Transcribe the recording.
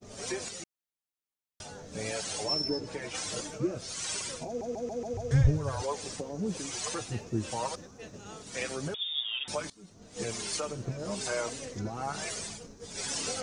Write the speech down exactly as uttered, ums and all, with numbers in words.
They have a lot of dedication. Yes. Oh, oh, oh, oh, oh. Support our local farmers and Christmas tree farmers. And remember, places in southern town have live